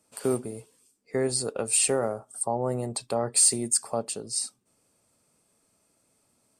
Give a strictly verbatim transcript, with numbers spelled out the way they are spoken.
Kubi hears of Shura falling into Darkseid's clutches.